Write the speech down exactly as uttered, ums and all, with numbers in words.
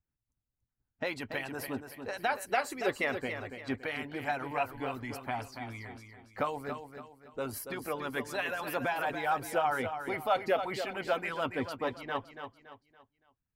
Hey, Japan, hey, Japan this one, this one. That's, that should be their campaign. Like, like, Japan, Japan, you've had a rough go these past few years. COVID, COVID those stupid those Olympics, stupid that, that was a bad idea. I'm sorry. We fucked up. We shouldn't have done the Olympics, but, you know,